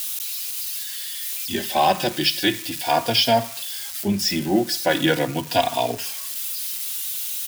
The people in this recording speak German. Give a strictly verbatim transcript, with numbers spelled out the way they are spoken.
Ihr Vater bestritt die Vaterschaft und sie wuchs bei ihrer Mutter auf.